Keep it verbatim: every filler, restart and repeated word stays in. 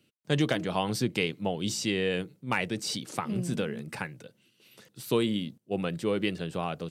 那就感觉好像是给某一些买得起房子的人看的、嗯、所以我们就会变成说、啊、都